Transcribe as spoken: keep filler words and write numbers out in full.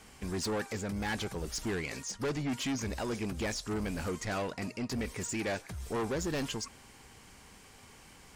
Resort is a magical experience. Whether you choose an elegant guest room in the hotel, an intimate casita, or a residential